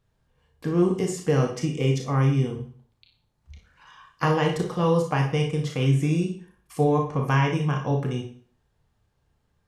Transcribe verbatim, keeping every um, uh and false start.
Through is spelled T H R U. I'd like to close by thanking Trey Z for providing my opening